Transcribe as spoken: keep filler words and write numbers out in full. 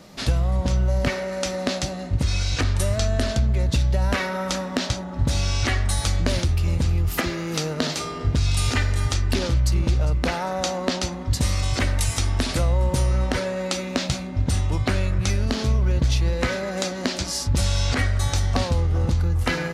Don't let them get you down, making you feel guilty about golden rain will bring you riches, all the good things.